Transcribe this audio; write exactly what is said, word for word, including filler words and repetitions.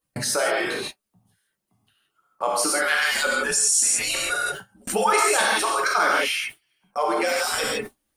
excited. Um, so they're going to have this same voice actor. Oh my gosh. Oh, we got